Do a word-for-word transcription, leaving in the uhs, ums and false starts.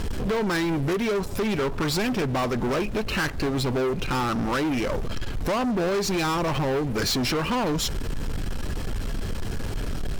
domain video theater presented by the great detectives of old-time radio. From Boise, Idaho, this is your host,